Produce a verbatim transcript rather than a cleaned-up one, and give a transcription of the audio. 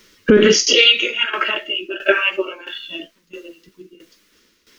Roedd y stryd yng nghanol Caerdydd ar gau bore Mercher pan dilyn y digwyddiad.